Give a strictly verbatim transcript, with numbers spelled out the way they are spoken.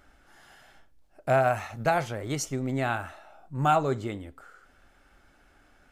Даже если у меня мало денег,